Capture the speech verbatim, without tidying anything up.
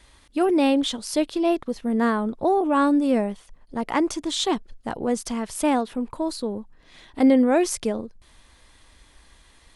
Your name shall circulate with renown all round the earth, like unto the ship that was to have sailed from Corsor, and in Roeskilde